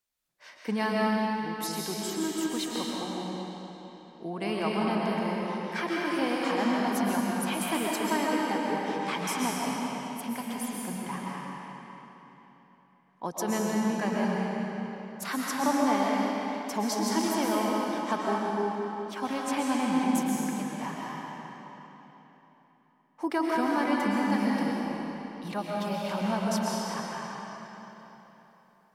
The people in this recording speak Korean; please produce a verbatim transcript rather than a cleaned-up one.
그냥 몹시도 춤을 추고 싶었고 올해 영원한 대로 카리브해의 바람을 맞으며 살살을 춰봐야겠다고 단순하게 생각했을 겁니다. 어쩌면 누군가는 참 철없네, 정신 차리세요 하고 혀를 찰 만한 일인지도 모르겠다. 혹여 그런 말을 듣는다 해도 이렇게 변호하고 싶었다.